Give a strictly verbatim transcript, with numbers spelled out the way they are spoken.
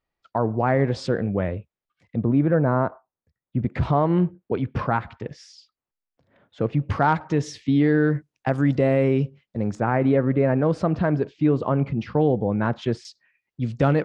are wired a certain way. And believe it or not, you become what you practice. So if you practice fear every day and anxiety every day, and I know sometimes it feels uncontrollable, and that's just, you've done it